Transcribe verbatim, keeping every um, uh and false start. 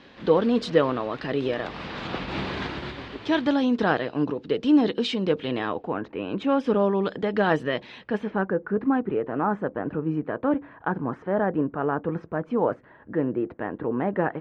dornici de o nouă carieră. Chiar de la intrare, un grup de tineri își îndeplineau conștiincios rolul de gazde, ca să facă cât mai prietenoasă pentru vizitatori atmosfera din Palatul Spațios, gândit pentru mega